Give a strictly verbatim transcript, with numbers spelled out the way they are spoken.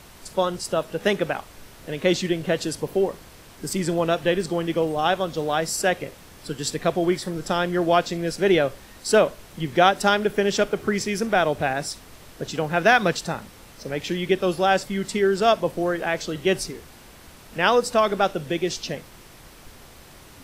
It's fun stuff to think about. And in case you didn't catch this before, the Season one update is going to go live on July second. So just a couple weeks from the time you're watching this video. So you've got time to finish up the preseason battle pass, but you don't have that much time. So make sure you get those last few tiers up before it actually gets here. Now let's talk about the biggest change.